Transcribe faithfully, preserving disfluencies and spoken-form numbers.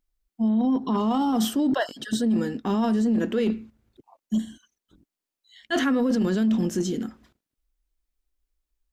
哦哦，苏北就是你们哦，就是你的队，那他们会怎么认同自己呢？